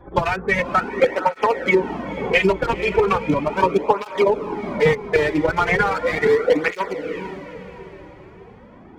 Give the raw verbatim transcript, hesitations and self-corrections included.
de esta, este consorcio, eh, no se nos dio información, no se nos dio información, este, de igual manera, eh, el medio